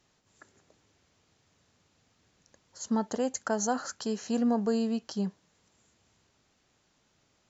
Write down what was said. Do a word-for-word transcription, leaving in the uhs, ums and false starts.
смотреть казахские фильмы боевики